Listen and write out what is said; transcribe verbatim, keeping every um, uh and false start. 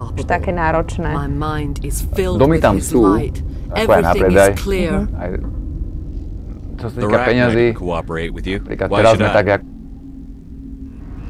Už také náročné. Domy tam sú, ako aj na predaj. Aj čo sa týka peňazí, napríklad teraz sme tak, jak